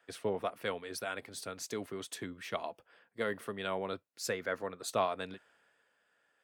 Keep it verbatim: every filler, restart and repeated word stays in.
flaw of that film is that Anakin's turn still feels too sharp. Going from, you know, I want to save everyone at the start, and then